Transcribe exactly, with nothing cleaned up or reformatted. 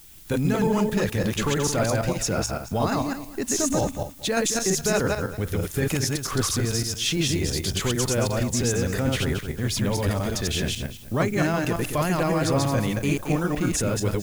The number one pick at Detroit-style pizza. Why? It's simple. Jets is better. With the thickest, crispiest, cheesiest Detroit-style pizza in the country, there's no competition. Right now, get five dollars off any eight-corner pizza with a